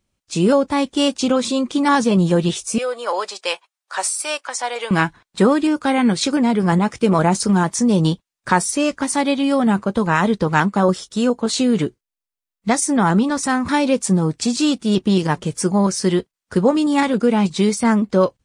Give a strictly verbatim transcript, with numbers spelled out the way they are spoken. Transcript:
受容体系チロシンキナーゼにより必要に応じて活性化されるが、上流からのシグナルがなくてもラスが常に活性化されるようなことがあると癌化を引き起こし得る。ラスのアミノ酸配列のうち ジーティーピー が結合するくぼみにあるぐらいじゅうさんと